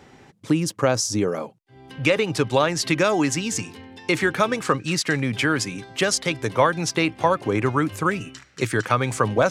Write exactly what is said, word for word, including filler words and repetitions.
please press zero. Getting to Blinds to Go is easy. If you're coming from eastern New Jersey, just take the Garden State Parkway to Route three. If you're coming from west